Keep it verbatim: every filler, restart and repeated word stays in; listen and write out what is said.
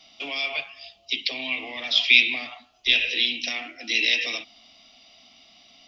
Então agora as firmas, dia trinta, direto da